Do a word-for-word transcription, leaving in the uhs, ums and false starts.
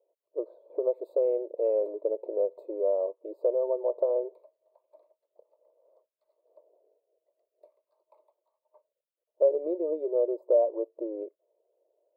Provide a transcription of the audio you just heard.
looks pretty much the same, and we're going to connect to uh, vCenter one more time. And immediately you notice that with the